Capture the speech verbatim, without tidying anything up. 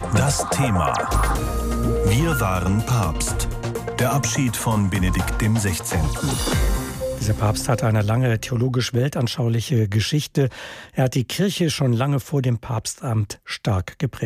Das Thema: Wir waren Papst. Der Abschied von Benedikt dem Sechzehnten. Dieser Papst hatte eine lange theologisch-weltanschauliche Geschichte. Er hat die Kirche schon lange vor dem Papstamt stark geprägt.